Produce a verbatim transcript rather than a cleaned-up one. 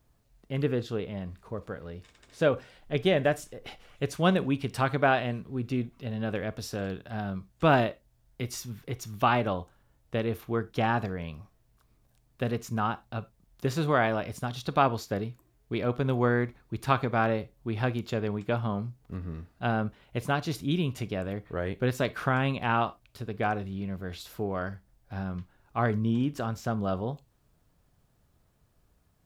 individually and corporately. So again, that's it's one that we could talk about, and we do in another episode. Um, but it's it's vital that if we're gathering, that it's not a. This is where I like. It's not just a Bible study. We open the Word, we talk about it, we hug each other, and we go home. Mm-hmm. Um, it's not just eating together, right? But it's like crying out to the God of the universe for um, our needs on some level.